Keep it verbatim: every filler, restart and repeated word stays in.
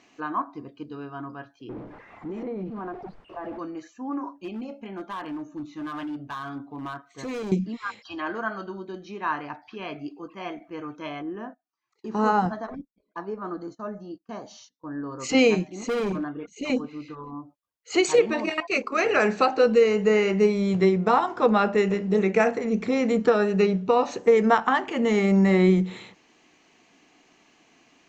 la notte perché dovevano partire, né sì. riuscivano a comunicare con nessuno e né prenotare, non funzionavano i bancomat. Sì. Immagina, loro hanno dovuto girare a piedi hotel per hotel e ah. fortunatamente avevano dei soldi cash con loro, sì, perché altrimenti sì, non avrebbero sì. potuto... Sì, sì, perché anche quello è il fatto de- de- dei, dei bancomat, e de- delle carte di credito, dei post, eh, ma anche nei, nei